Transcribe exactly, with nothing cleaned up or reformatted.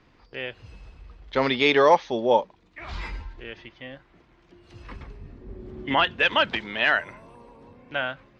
Yeah. Do you want me to yeet her off or what? Yeah, if you can. Might that might be Marin. Nah.